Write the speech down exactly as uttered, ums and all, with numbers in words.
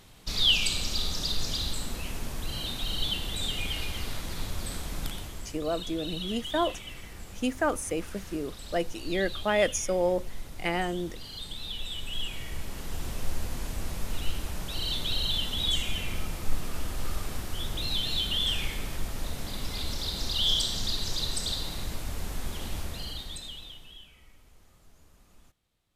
He loved you, and he felt he felt safe with you. Like, you're a quiet soul, and